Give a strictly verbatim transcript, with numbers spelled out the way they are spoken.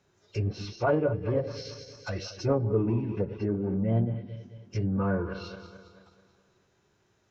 In spite of this, I still believe that there were men in Mars.